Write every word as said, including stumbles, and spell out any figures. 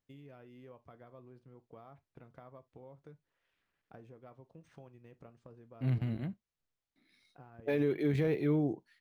E aí eu apagava a luz do meu quarto, trancava a porta, aí jogava com fone, né, pra não fazer barulho. Uhum. Velho, eu Aí, já eu,